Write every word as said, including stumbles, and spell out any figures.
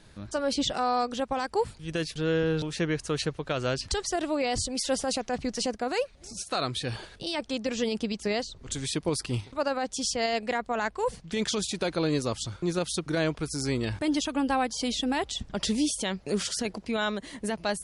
Co myślisz o grze Polaków? Widać, że u siebie chcą się pokazać. Czy obserwujesz Mistrzostwa Świata w piłce siatkowej? Staram się. I jakiej drużynie kibicujesz? Oczywiście Polski. Podoba Ci się gra Polaków? W większości tak, ale nie zawsze. Nie zawsze grają precyzyjnie. Będziesz oglądała dzisiejszy mecz? Oczywiście. Już sobie kupiłam zapas